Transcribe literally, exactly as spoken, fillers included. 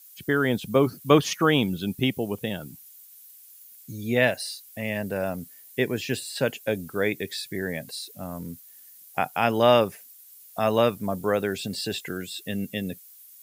experience both both streams and people within. Yes, and um, it was just such a great experience. Um, I, I love I love my brothers and sisters in in the